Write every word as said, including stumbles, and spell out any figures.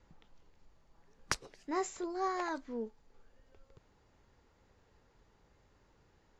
На славу!